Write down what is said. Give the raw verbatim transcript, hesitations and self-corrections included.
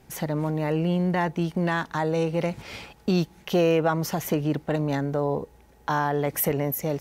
ceremonia linda, digna, alegre y que vamos a seguir premiando a la excelencia del